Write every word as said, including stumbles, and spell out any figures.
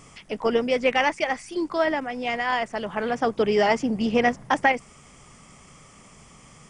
En Colombia, llegar hacia las cinco de la mañana a desalojar a las autoridades indígenas hasta